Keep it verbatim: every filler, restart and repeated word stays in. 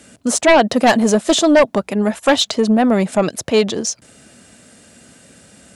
Lestrade took out his official notebook and refreshed his memory from its pages.